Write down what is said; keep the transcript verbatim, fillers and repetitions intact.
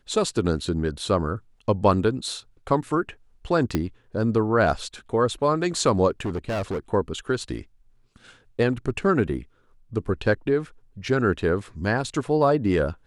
Sustenance in midsummer, abundance, comfort, plenty, and the rest, corresponding somewhat to the Catholic Corpus Christi. And paternity, the protective, generative, masterful idea